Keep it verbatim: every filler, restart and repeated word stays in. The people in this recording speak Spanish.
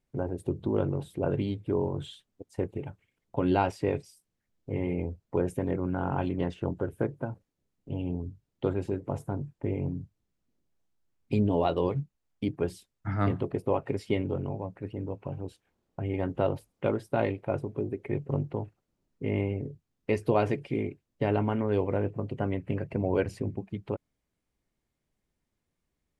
las estructuras, los ladrillos, etcétera. Con láseres eh, puedes tener una alineación perfecta. Eh, entonces es bastante innovador y pues Ajá. siento que esto va creciendo, ¿no? Va creciendo a pasos agigantados. Claro está el caso pues de que de pronto eh, esto hace que ya la mano de obra de pronto también tenga que moverse un poquito